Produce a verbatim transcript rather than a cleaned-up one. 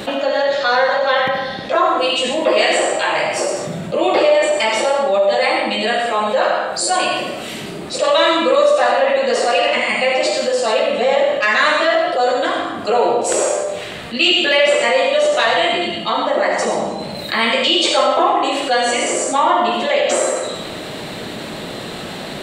Colour hard part from which root hairs are absorbed. Root hairs absorb water and mineral from the soil. Stolon grows parallel to the soil and attaches to the soil where another kern grows. Leaf blades arrange spirally on the rhizome, and each compound leaf consists small leaflets.